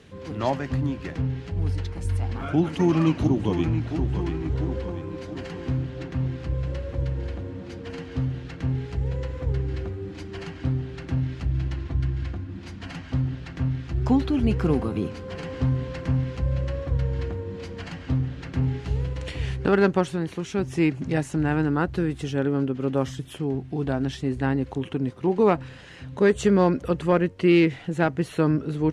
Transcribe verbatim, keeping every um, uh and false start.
Nove knjige. Muzička scena. Kulturni krugovi. Kulturni krugovi. Dobar dan, poštovani slušalci, ja sam Nevena Matović i želim vam dobrodošlicu u današnje izdanje Kulturnih krugova, koje ćemo otvoriti zapisom zvučnika